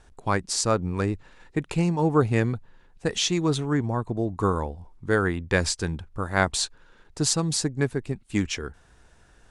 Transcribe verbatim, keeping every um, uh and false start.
Quite suddenly it came over him that she was a remarkable girl, very destined, perhaps, to some significant future.